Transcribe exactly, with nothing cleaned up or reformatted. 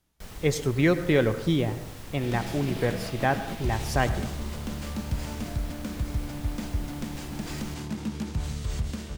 Estudió teología en la Universidad La Salle.